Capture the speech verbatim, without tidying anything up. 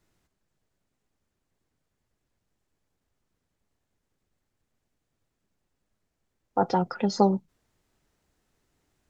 맞아. 그래서